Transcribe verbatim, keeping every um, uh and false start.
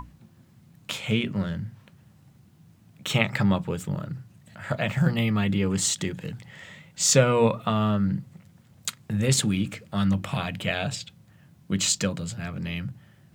Caitlin can't come up with one. Her, and her name idea was stupid. So um, this week on the podcast, which still doesn't have a name,